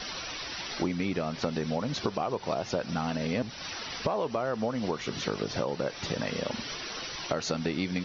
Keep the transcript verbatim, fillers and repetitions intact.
We meet on Sunday mornings for Bible class at nine A M, followed by our morning worship service held at ten A M Our Sunday evening